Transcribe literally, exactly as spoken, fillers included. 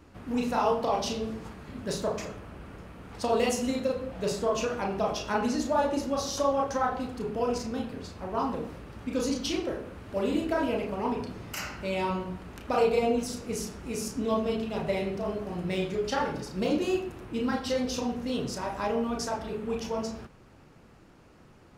without touching the structure. So let's leave the, the structure untouched. And this is why this was so attractive to policymakers around the world, because it's cheaper, politically and economically. Um, but again, it's, it's, it's not making a dent on, on major challenges. Maybe it might change some things. I, I don't know exactly which ones.